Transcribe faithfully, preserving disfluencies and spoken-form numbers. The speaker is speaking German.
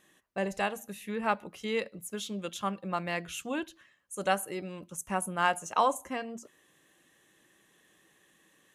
weil ich da das Gefühl habe, okay, inzwischen wird schon immer mehr geschult, sodass eben das Personal sich auskennt.